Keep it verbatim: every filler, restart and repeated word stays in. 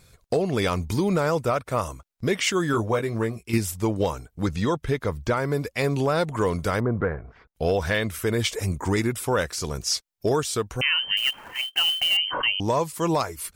Only on Blue Nile dot com. Make sure your wedding ring is the one with your pick of diamond and lab-grown diamond bands. All hand-finished and graded for excellence. Or surprise. Love for life